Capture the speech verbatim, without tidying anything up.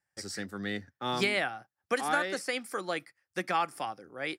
It's the same for me. Um, yeah, but it's not I, the same for like The Godfather, right?